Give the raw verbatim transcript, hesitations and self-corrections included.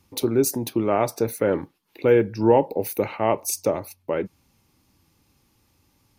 to listen to Last F M. Play a drop of the hard stuff by